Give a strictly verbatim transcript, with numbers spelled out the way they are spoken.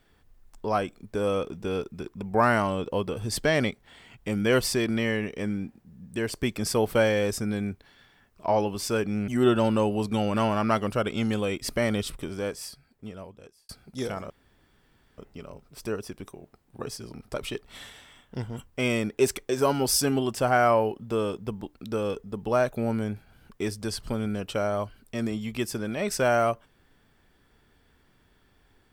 like the the the, the brown or the Hispanic, and they're sitting there and they're speaking so fast, and then all of a sudden you really don't know what's going on. I'm not gonna try to emulate Spanish because that's you know that's yeah. kind of you know stereotypical racism type shit. Mm-hmm. And it's it's almost similar to how the the the the black woman is disciplining their child, and then you get to the next aisle,